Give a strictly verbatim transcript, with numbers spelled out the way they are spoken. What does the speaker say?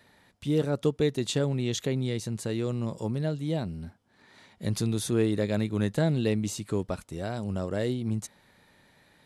Pierre Topet etxauni eskainia izan zaion omenaldian. Entzun duzue iraganikunetan lehenbiziko partea, una orai mintz...